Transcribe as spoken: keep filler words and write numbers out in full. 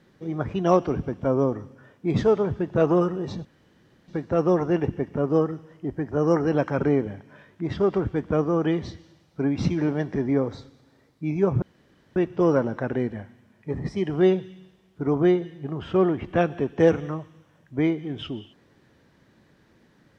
Imagina otro espectador, y ese otro espectador es espectador del espectador, y espectador de la carrera, y ese otro espectador es previsiblemente Dios, y Dios ve toda la carrera, es decir, ve, pero ve en un solo instante eterno, ve en su